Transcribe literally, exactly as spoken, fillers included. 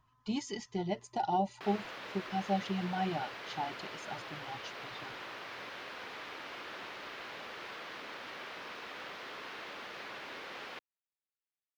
Dies ist der letzte Aufruf für Passagier Meier, schallte es aus dem Lautsprecher.